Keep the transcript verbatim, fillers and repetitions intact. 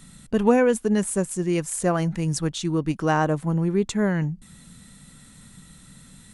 But where is the necessity of selling things which you will be glad of when we return?